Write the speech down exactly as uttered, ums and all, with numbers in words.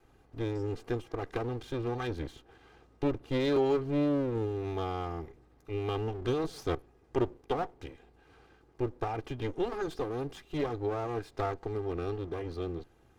de uns tempos para cá não precisou mais isso, porque houve uma, uma mudança para o top por parte de um restaurante que agora está comemorando dez anos.